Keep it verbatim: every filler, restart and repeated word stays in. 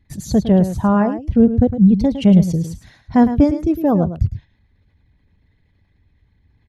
such as high-throughput mutagenesis have been developed.